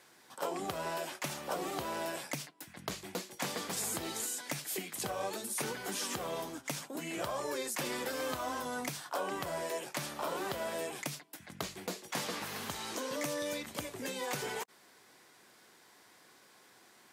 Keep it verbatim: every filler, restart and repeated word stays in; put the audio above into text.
Oh I, oh I. Six feet tall and super strong, we always get along. Alright, alright. Ooh, you pick me up.